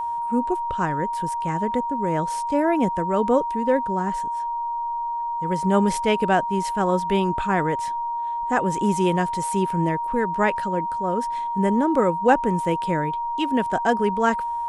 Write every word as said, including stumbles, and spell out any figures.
A group of pirates was gathered at the rail, staring at the rowboat through their glasses. There was no mistake about these fellows being pirates. That was easy enough to see from their queer bright-colored clothes and the number of weapons they carried, even if the ugly black